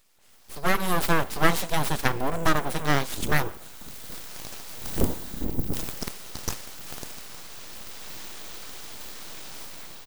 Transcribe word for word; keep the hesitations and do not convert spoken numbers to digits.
주관이어서, 주관식이어서 잘 모른다라고 생각하시지만,